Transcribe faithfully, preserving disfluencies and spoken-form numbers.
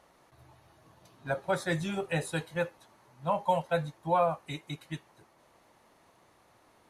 La procédure est secrète, non contradictoire et écrite.